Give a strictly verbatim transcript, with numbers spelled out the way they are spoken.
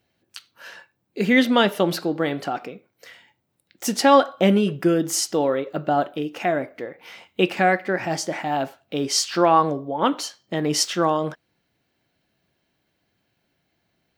Here's my film school brain talking. To tell any good story about a character, a character has to have a strong want and a strong